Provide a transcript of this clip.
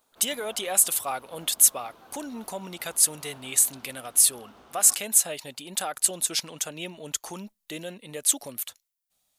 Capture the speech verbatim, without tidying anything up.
Dir gehört die erste Frage und zwar Kundenkommunikation der nächsten Generation. Was kennzeichnet die Interaktion zwischen Unternehmen und Kundinnen in der Zukunft?